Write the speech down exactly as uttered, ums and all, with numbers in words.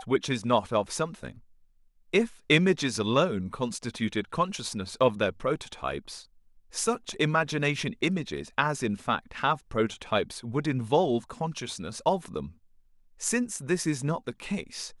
which is not of something. If images alone constituted consciousness of their prototypes, such imagination images as in fact have prototypes would involve consciousness of them. Since this is not the case,